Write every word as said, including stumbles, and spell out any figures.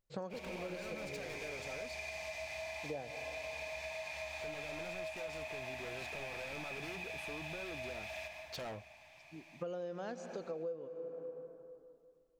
Somos escritores, unos chaqueteros, ¿sabes? Ya. Como que al menos es fiel a sus principios. Es como Real Madrid, fútbol, ya. Chao. Por lo demás, toca huevo.